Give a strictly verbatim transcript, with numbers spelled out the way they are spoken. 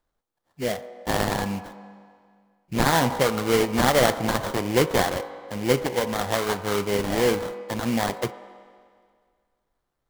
Yeah. And now I'm starting to really, now that I can actually look at it and look at what my heart rate variability is, and I'm like,